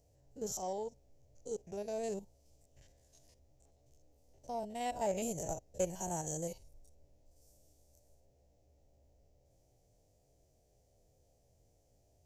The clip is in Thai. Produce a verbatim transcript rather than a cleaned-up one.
หรือเขาอึดด้วยก็ไม่รู้ตอนแม่ไปไม่เห็นจะเป็นขนาดนั้นเลย